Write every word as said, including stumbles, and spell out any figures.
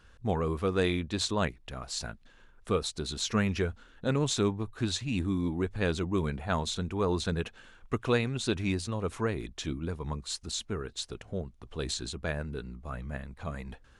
Moreover, they disliked Arsène, first as a stranger, and also because he who repairs a ruined house and dwells in it proclaims that he is not afraid to live amongst the spirits that haunt the places abandoned by mankind.